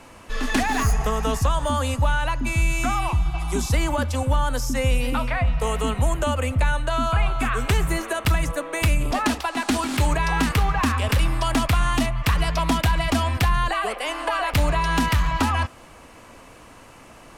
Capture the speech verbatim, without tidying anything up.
Todos somos igual aquí. You see what you wanna see. Okay. Todo el mundo brincando. Brinca. This is the place to be. Esto es para la cultura. cultura. Que el ritmo no pare. Dale como dale, don, dale. Yo tengo la cura.